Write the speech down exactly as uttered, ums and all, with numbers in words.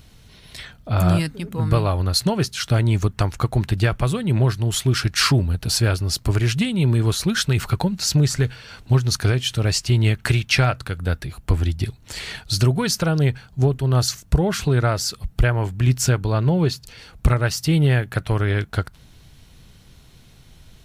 Нет, не помню. Была у нас новость, что они вот там в каком-то диапазоне можно услышать шум. Это связано с повреждением, его слышно, и в каком-то смысле можно сказать, что растения кричат, когда ты их повредил. С другой стороны, вот у нас в прошлый раз прямо в Блице была новость про растения, которые как